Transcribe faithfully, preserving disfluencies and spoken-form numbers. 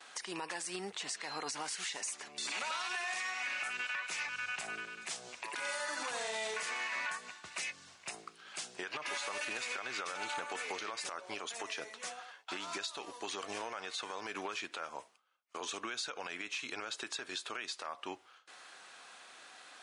Magazín Českého rozhlasu šest. Jedna poslankyně strany Zelených nepodpořila státní rozpočet. Její gesto upozornilo na něco velmi důležitého. Rozhoduje se o největší investici v historii státu,